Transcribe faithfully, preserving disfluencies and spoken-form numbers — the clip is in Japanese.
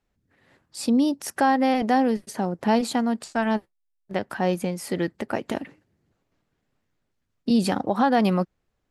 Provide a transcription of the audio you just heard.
シミ、疲れ、だるさを代謝の力で改善するって書いてある。いいじゃん。お肌にも